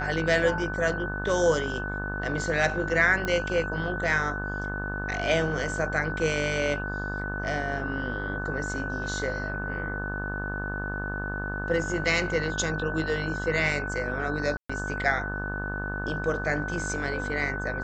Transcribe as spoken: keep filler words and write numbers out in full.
a livello di traduttori, la mia sorella più grande che comunque ha, è, un- è stata anche, ehm, come si dice, mm, presidente del centro guido di Firenze, una guida turistica importantissima di Firenze, la mia